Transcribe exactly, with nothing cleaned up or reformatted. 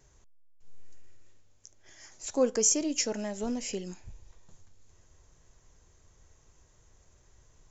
сколько серий черная зона фильм